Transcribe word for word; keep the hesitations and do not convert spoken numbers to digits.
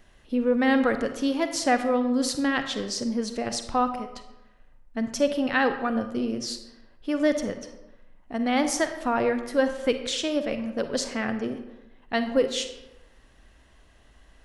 He remembered that he had several loose matches in his vest pocket, and taking out one of these, he lit it, and then set fire to a thick shaving that was handy, and which